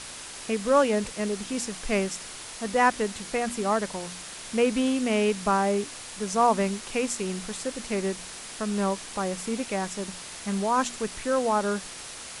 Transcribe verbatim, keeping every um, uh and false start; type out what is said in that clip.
A brilliant and adhesive paste, adapted to fancy articles, may be made by dissolving casein precipitated from milk by acetic acid and washed with pure water